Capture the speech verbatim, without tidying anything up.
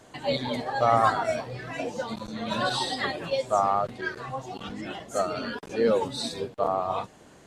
八十八点一百六十八